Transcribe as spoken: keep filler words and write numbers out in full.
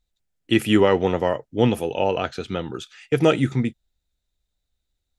if you are one of our wonderful all access members. If not, you can be